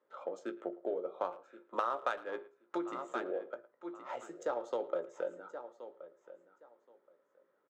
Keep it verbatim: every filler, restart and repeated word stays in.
口试不过的话，麻烦的不仅是我们，还是教授本身啊。